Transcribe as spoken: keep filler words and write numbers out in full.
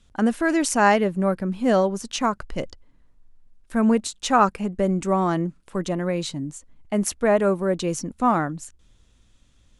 On the further side of Norcombe Hill was a chalk pit, from which chalk had been drawn for generations and spread over adjacent farms.